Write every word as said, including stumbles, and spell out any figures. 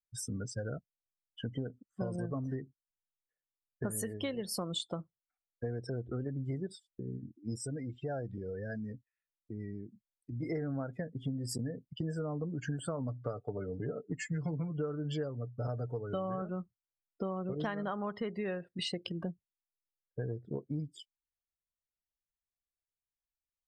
mesela. Çünkü fazladan evet. bir pasif e, gelir sonuçta. Evet evet öyle bir gelir e, insanı ihya ediyor. Yani e, bir evin varken ikincisini, ikincisini aldığımda üçüncüsü almak daha kolay oluyor. Üçüncü olduğumu dördüncüyü almak daha da kolay Doğru. oluyor. Doğru. Doğru. Kendini amorti ediyor bir şekilde. Evet o ilk